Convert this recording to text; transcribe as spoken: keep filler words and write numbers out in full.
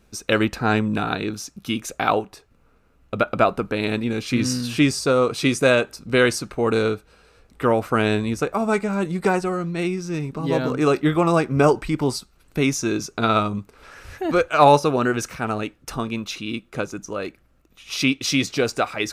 every time Knives geeks out about about the band, you know, she's mm. she's so she's that very supportive girlfriend. He's like, oh my god, you guys are amazing, blah yeah. blah blah. You're like, you're going to like melt people's faces. Um, but I also wonder if it's kind of like tongue in cheek because it's like she she's just a high